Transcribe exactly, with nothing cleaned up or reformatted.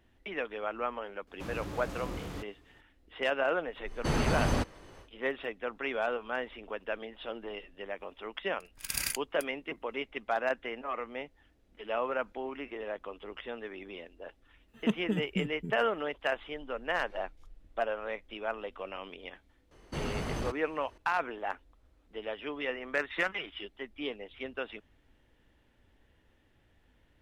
Y lo que evaluamos en los primeros cuatro meses se ha dado en el sector privado. Y del sector privado, más de cincuenta mil son de, de la construcción. Justamente por este parate enorme de la obra pública y de la construcción de viviendas. Es decir, el, el Estado no está haciendo nada para reactivar la economía. Eh, el gobierno habla de la lluvia de inversiones y si usted tiene ciento cincuenta